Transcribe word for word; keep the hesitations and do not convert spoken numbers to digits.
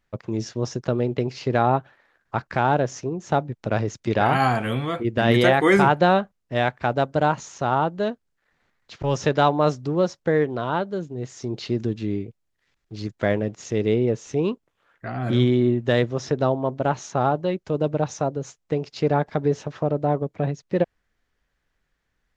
Só que nisso você também tem que tirar a cara, assim, sabe, para respirar. Caramba, E é daí é muita a coisa. cada, é a cada braçada. Tipo, você dá umas duas pernadas nesse sentido de, de perna de sereia, assim. Caramba. E daí você dá uma braçada e toda braçada você tem que tirar a cabeça fora d'água para respirar.